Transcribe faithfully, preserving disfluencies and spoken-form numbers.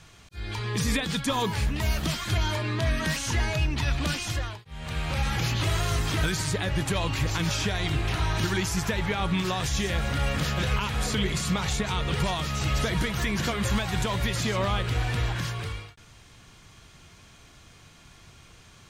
This is Ed the Dog. Never felt more ashamed of myself. And this is Ed the Dog and Shame. He released his debut album last year and absolutely smashed it out the park. Expect big things coming from Ed the Dog this year, alright?